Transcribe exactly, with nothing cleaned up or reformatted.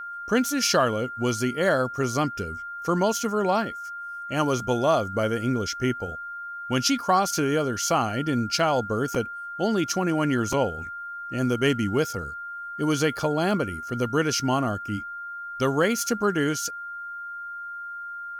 Princess Charlotte was the heir presumptive for most of her life and was beloved by the English people. When she crossed to the other side in childbirth at only twenty-one years old, and the baby with her, it was a calamity for the British monarchy. The race to produce